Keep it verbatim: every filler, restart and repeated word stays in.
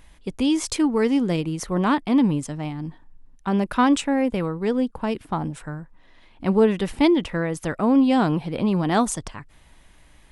Yet these two worthy ladies were not enemies of Anne. On the contrary, they were really quite fond of her, and would have defended her as their own young had anyone else attacked.